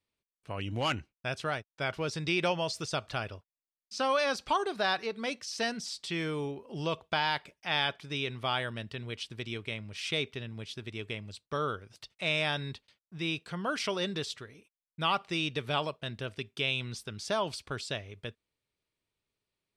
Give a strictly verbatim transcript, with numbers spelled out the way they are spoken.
Volume one. That's right. That was indeed almost the subtitle. So as part of that, it makes sense to look back at the environment in which the video game was shaped and in which the video game was birthed. And the commercial industry, not the development of the games themselves per se, but